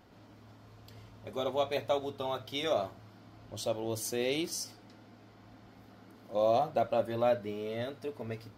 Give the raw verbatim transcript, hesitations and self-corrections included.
Agora eu vou apertar o botão aqui, ó. Mostrar pra vocês. Ó, dá pra ver lá dentro como é que